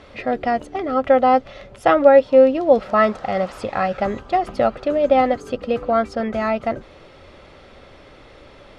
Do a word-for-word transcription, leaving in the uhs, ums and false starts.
shortcuts, and after that somewhere here you will find N F C icon. Just to activate the N F C, click once on the icon